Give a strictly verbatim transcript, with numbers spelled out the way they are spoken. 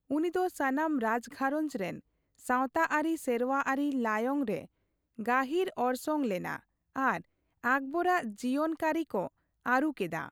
ᱩᱱᱤ ᱫᱚ ᱥᱟᱱᱟᱢ ᱨᱟᱡᱽᱜᱷᱟᱨᱚᱸᱡᱽ ᱨᱮᱱ ᱥᱟᱣᱛᱟᱹᱨᱤ ᱥᱮᱨᱣᱟᱼᱟᱹᱨᱤ ᱞᱟᱭᱚᱝ ᱨᱮ ᱜᱟᱹᱦᱤᱨ ᱚᱨᱥᱚᱝ ᱞᱮᱱᱟ ᱟᱨ ᱟᱠᱵᱚᱨ ᱟᱜ ᱡᱤᱭᱚᱱ ᱠᱟᱹᱨᱤ ᱠᱚ ᱟᱹᱨᱩ ᱠᱮᱫᱟ ᱾